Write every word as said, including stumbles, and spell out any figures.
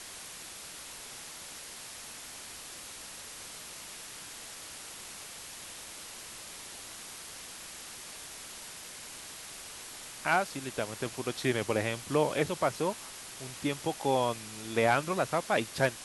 Ah, sí, literalmente puro chisme. Por ejemplo, eso pasó un tiempo con Leandro La Zapa y Chan